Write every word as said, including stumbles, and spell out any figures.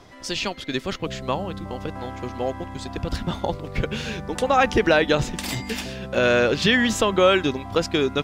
C'est chiant parce que des fois je crois que je suis marrant et tout, mais en fait non, tu vois, je me rends compte que c'était pas très marrant, donc, euh, donc on arrête les blagues, hein, c'est fini. euh, J'ai eu huit cents gold, donc presque neuf